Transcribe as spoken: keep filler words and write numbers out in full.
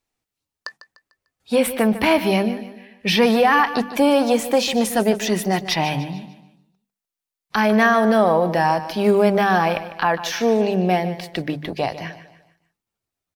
Jestem pewien, że ja i ty jesteśmy sobie przeznaczeni. I now know that you and I are truly meant to be together.